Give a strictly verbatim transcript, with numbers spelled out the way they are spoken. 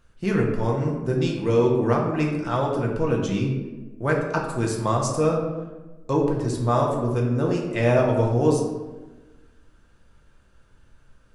Hereupon the negro, grumbling out an apology, went up to his master, opened his mouth with the knowing air of a horse